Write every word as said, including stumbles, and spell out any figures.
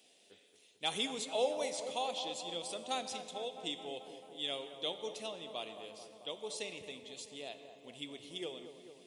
Now, he was always cautious. You know, sometimes he told people, you know, don't go tell anybody this. Don't go say anything just yet when he would heal and